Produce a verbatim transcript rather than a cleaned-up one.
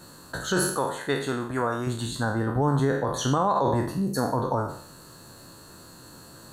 wszystko w świecie lubiła jeździć na wielbłądzie, otrzymała obietnicę od ojca.